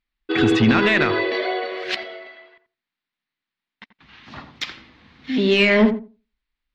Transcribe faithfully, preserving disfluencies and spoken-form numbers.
Christina Räder. Vier.